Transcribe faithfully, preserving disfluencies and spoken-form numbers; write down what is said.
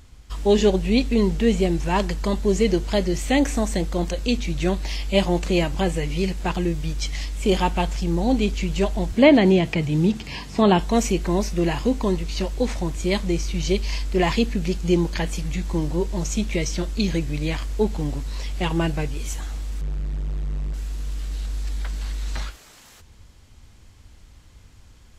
Aujourd'hui, une deuxième vague composée de près de cinq cent cinquante étudiants est rentrée à Brazzaville par le beach. Ces rapatriements d'étudiants en pleine année académique sont la conséquence de la reconduction aux frontières des sujets de la République démocratique du Congo en situation irrégulière au Congo. Herman Babiesa.